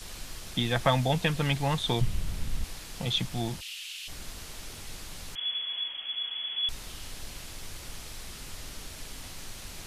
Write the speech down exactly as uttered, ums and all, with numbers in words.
E já faz um bom tempo também que lançou. Mas tipo...